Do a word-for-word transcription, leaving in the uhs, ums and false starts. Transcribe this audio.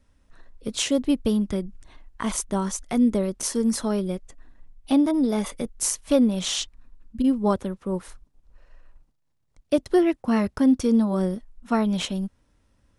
It should be painted, as dust and dirt soon soil it, and unless it's finished, be waterproof. It will require continual varnishing.